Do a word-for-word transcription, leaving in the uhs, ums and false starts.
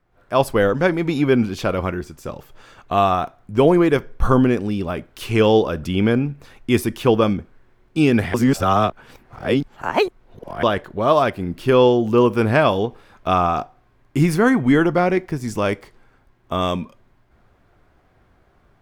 elsewhere, maybe even the Shadowhunters itself, uh, the only way to permanently like kill a demon is to kill them in hell. Hi. Hi. Like, well, I can kill Lilith in hell. Uh, he's very weird about it because he's like, um,